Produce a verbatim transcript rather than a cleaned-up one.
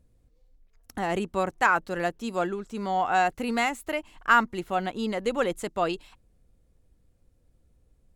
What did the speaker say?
Eh, riportato relativo all'ultimo eh, trimestre, Amplifon in debolezza e poi